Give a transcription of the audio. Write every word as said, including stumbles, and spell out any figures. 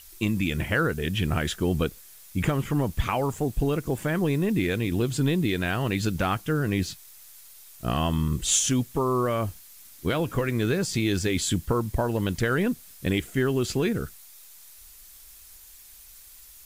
Indian heritage in high school, but he comes from a powerful political family in India, and he lives in India now, and he's a doctor, and he's um, super, uh, well, according to this, he is a superb parliamentarian and a fearless leader.